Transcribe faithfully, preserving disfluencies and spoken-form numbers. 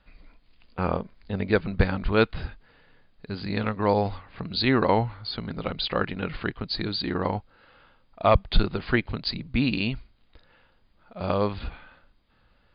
uh, in a given bandwidth is the integral from zero, assuming that I'm starting at a frequency of zero, up to the frequency b of